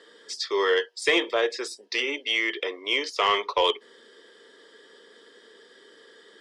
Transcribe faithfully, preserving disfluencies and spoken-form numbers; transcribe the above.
tour, Saint Vitus debuted a new song called